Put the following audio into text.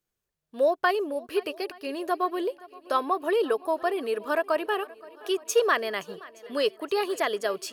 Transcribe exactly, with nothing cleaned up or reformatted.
ମୋ ପାଇଁ movie ticket କିଣିଦବ ବୋଲି ତମ ଭଳି ଲୋକ ଉପରେ ନିର୍ଭର କରିବାର କିଛି ମାନେ ନାହିଁ। ମୁଁ ଏକୁଟିଆ ହିଁ ଚାଲିଯାଉଛି।